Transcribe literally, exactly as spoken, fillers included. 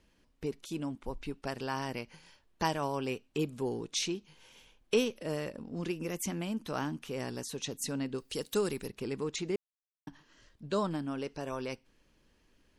per chi non può più parlare, parole e voci, e eh, un ringraziamento anche all'Associazione Doppiatori, perché le voci del cinema donano le parole a